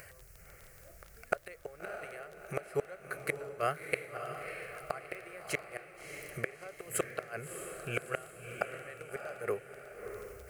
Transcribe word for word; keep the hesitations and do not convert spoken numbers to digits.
ਅਤੇ ਉਹਨਾਂ ਦੀਆਂ ਮਸ਼ਹੂਰ ਕਿਤਾਬਾਂ ਆਟੇ ਦੀਆਂ ਚਿੜੀਆਂ, ਬਿਰਹਾ ਤੋਂ ਸੁਲਤਾਨ, ਲੂਣਾ ਅਤੇ ਮੈਨੂੰ ਵਿਦਾ ਕਰੋ।